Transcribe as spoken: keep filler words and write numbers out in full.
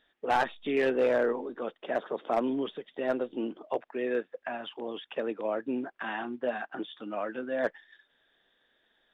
Last year there we got Castlefan was extended and upgraded, as was Kelly Garden and uh, and Stonarda there.